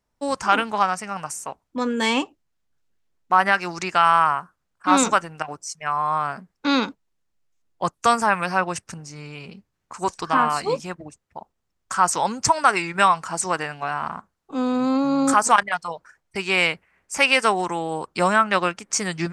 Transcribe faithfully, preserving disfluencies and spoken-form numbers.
또 다른 거 하나 생각났어. 뭔데? 만약에 우리가 응, 가수가 된다고 치면 응. 어떤 삶을 살고 싶은지 그것도 나 가수? 얘기해보고 싶어. 가수, 엄청나게 유명한 가수가 되는 거야. 음, 가수 아니라도 되게 세계적으로 영향력을 끼치는